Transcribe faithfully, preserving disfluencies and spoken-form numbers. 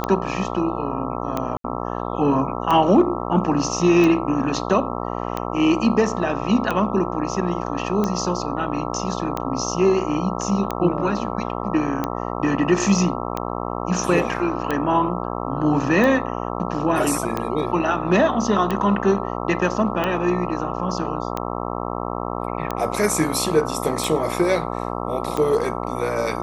stop juste euh, euh, en route, un policier le, le stoppe et il baisse la vitre avant que le policier ne dise quelque chose, il sort son arme et il tire sur le policier et il tire au moins sur huit coups de, de, de, de fusil. Il faut être vraiment mauvais pour pouvoir arriver à ce niveau-là, mais on s'est rendu compte que des personnes pareilles avaient eu des enfants heureuses. Après, c'est aussi la distinction à faire entre être la,